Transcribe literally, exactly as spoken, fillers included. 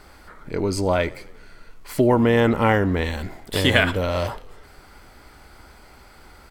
It was like four-man Iron Man. And, yeah. Uh,